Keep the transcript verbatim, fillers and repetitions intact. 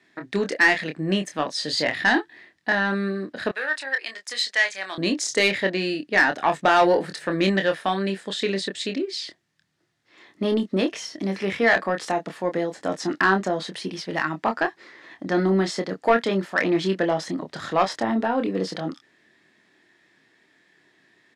maar doet eigenlijk niet wat ze zeggen. Um, gebeurt er in de tussentijd helemaal niets tegen die, ja, het afbouwen of het verminderen van die fossiele subsidies? Nee, niet niks. In het regeerakkoord staat bijvoorbeeld dat ze een aantal subsidies willen aanpakken. Dan noemen ze de korting voor energiebelasting op de glastuinbouw. Die willen ze dan